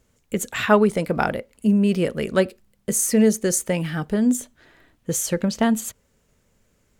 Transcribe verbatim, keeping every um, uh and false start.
It's how we think about it immediately. Like as soon as this thing happens, this circumstance,